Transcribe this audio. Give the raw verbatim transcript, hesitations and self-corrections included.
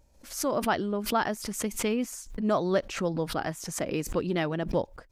sort of like love letters to cities, not literal love letters to cities, but you know, in a book,